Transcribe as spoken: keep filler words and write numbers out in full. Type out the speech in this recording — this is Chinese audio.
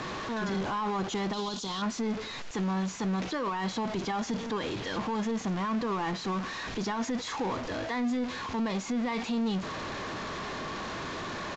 就是啊，我觉得我怎样是怎么什么对我来说比较是对的，或者是什么样对我来说比较是错的。但是我每次在听你